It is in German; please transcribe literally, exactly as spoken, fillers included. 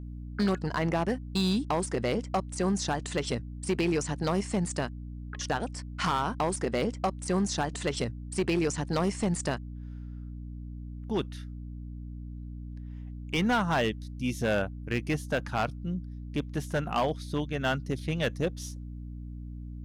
Noteneingabe, I, ausgewählt, Optionsschaltfläche. Sibelius hat Neufenster. Start, H, ausgewählt, Optionsschaltfläche. Sibelius hat Neufenster. Gut. Innerhalb dieser Registerkarten gibt es dann auch sogenannte Fingertips.